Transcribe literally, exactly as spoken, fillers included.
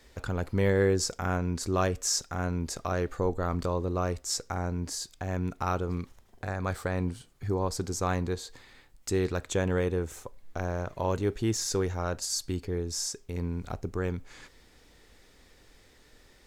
kind of like mirrors and lights, and I programmed all the lights, and um, Adam, uh, my friend who also designed it, did like generative uh, audio piece, so we had speakers in at the brim.